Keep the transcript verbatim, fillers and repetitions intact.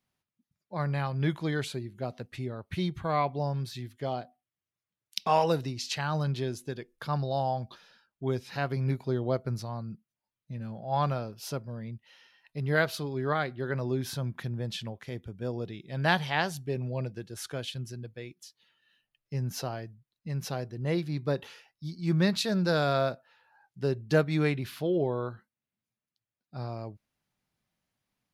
are now nuclear. So you've got the P R P problems. You've got all of these challenges that come along with having nuclear weapons on, you know, on a submarine. And you're absolutely right. You're going to lose some conventional capability. And that has been one of the discussions and debates inside, inside the Navy. But you mentioned the, the W eighty-four, uh,